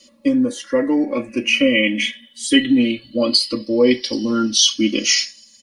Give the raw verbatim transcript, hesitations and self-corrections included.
In the struggle of the change, Signe wants the boy to learn Swedish.